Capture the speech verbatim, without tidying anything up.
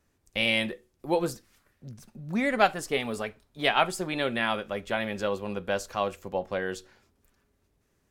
And what was weird about this game was, like, yeah, obviously we know now that, like, Johnny Manziel is one of the best college football players